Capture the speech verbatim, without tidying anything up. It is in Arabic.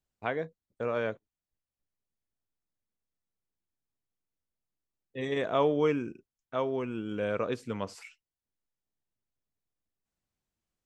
حاجة. ايه رأيك؟ ايه اول اول رئيس لمصر؟